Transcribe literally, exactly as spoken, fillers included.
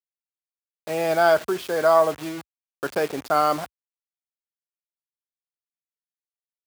And I appreciate all of you for taking time